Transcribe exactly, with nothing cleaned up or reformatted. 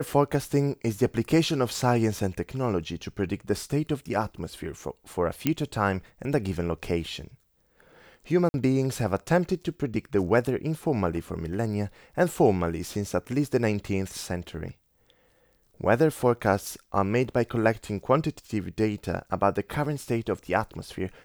Forecasting is the application of science and technology to predict the state of the atmosphere for, for a future time and a given location. Human beings have attempted to predict the weather informally for millennia and formally since at least the nineteenth century. Weather forecasts are made by collecting quantitative data about the current state of the atmosphere